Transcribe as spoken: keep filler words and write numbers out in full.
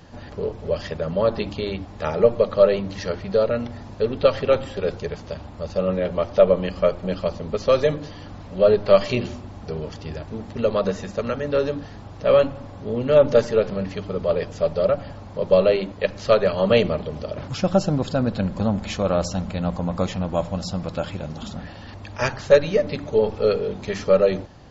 و خدماتی که تعلق به کار انکشافی دارن در رو تاخیراتی صورت گرفته. مثلا یک مکتب میخواستیم بسازیم ولی تاخیر دو افتیده، او پول ما در سیستم نمیندازیم. طبعا اونو هم تاثیرات منفی خود بالای اقتصاد داره و بالای اقتصاد عامه مردم داره. مشخصا گفتم میتون کدام کشورها هستن که اینا کمکاشون با افغانستان با تاخیر انداختن؟ اکثریت کشورهای